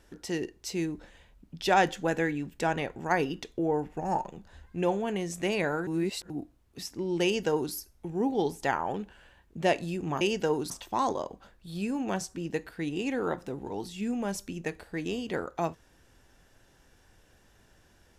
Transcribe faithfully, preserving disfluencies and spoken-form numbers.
to to judge whether you've done it right or wrong. No one is there to lay those rules down that you must lay those follow. You must be the creator of the rules. You must be the creator of